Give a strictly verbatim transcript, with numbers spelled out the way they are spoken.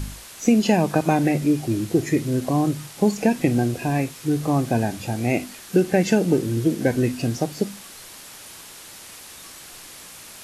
Xin chào các ba mẹ yêu quý của chuyện nuôi con, podcast về mang thai, nuôi con và làm cha mẹ, được tài trợ bởi ứng dụng đặt lịch chăm sóc sức